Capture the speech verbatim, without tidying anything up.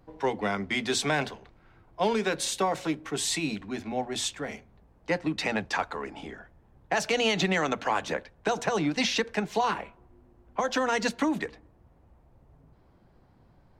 program be dismantled. Only that Starfleet proceed with more restraint. Get Lieutenant Tucker in here. Ask any engineer on the project. They'll tell you this ship can fly. Archer and I just proved it.